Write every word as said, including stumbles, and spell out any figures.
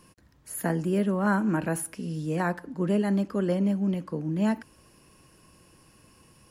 Zaldieroa, marrazkigileak, gure laneko lehen eguneko uneak